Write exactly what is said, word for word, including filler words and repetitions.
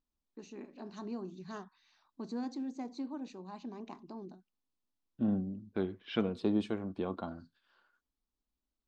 就是让他没有遗憾。我觉得就是在最后的时候，我还是蛮感动的。嗯，对，是的，结局确实比较感人。